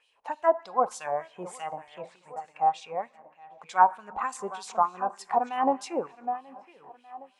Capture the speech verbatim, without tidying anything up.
"Shut that door, sir," he said impatiently to the cashier. "The draught from the passage is strong enough to cut a man in two."